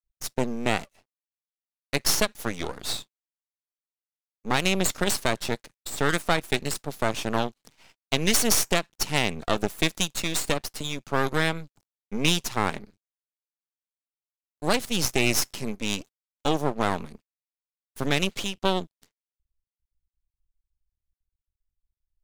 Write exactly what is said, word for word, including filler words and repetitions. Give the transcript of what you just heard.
It's been met. Except for yours. My name is Chris Fetchick, Certified Fitness Professional, and this is step ten of the fifty-two Steps to You program, Me Time. Life these days can be overwhelming. For many people,